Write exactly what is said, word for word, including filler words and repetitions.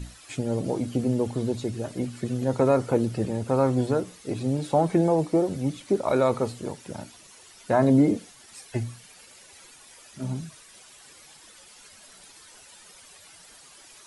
düşünüyorum. O iki bin dokuzda çekilen ilk film ne kadar kaliteli, ne kadar güzel. E şimdi son filme bakıyorum. Hiçbir alakası yok yani. Yani bir Hı hı.